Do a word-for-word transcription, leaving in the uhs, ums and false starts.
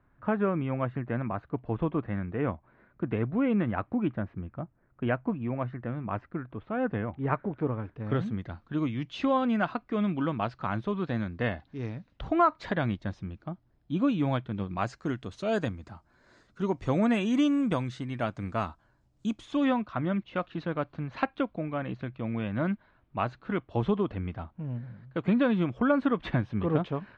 백화점 이용하실 때는 마스크 벗어도 되는데요. 그 내부에 있는 약국이 있지 않습니까? 그 약국 이용하실 때는 마스크를 또 써야 돼요. 약국 들어갈 때. 그렇습니다. 그리고 유치원이나 학교는 물론 마스크 안 써도 되는데 예. 통학 차량이 있지 않습니까? 이거 이용할 때도 마스크를 또 써야 됩니다. 그리고 병원의 일 인 병실이라든가 입소형 감염 취약시설 같은 사적 공간에 있을 경우에는 마스크를 벗어도 됩니다. 음. 그러니까 굉장히 지금 혼란스럽지 않습니까? 그렇죠.